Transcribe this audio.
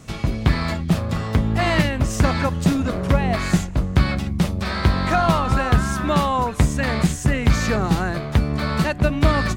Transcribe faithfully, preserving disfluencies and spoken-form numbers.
and suck up to the press, cause a small sensation that the mugs